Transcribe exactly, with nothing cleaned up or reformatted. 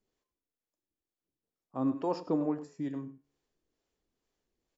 антошка мультфильм